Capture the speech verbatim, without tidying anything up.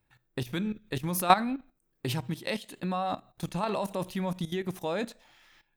Ich bin, ich muss sagen, ich habe mich echt immer total oft auf Team of the Year gefreut.